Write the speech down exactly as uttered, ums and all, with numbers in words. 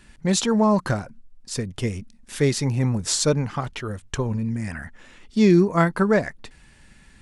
"Mister Walcott," said Kate, facing him with sudden hauteur of tone and manner, "you are correct.